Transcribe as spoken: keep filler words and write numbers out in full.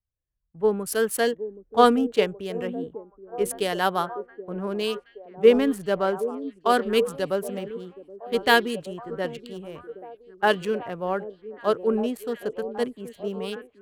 وہ مسلسل قومی چیمپئن رہی اس کے علاوہ انہوں نے ویمنز ڈبلز اور مکسڈ ڈبلز میں بھی خطابی جیت درج کی ہے ارجن ایوارڈ اور انیس سو ستتر عیسوی میں